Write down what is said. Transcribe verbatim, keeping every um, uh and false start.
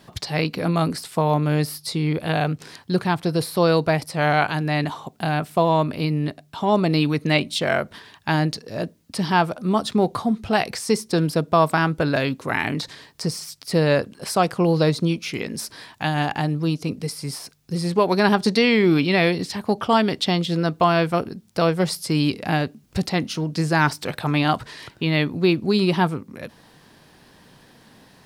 uptake amongst farmers to um, look after the soil better and then uh, farm in harmony with nature, and uh, to have much more complex systems above and below ground to to cycle all those nutrients. Uh, and we think this is this is what we're going to have to do, you know, tackle climate change and the biodiversity uh, potential disaster coming up. You know, we we have